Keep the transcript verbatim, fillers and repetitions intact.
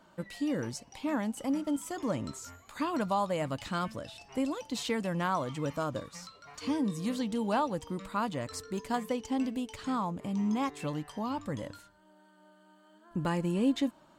Their peers, parents, and even siblings. Proud of all they have accomplished, they like to share their knowledge with others. Tens usually do well with group projects because they tend to be calm and naturally cooperative. By the age of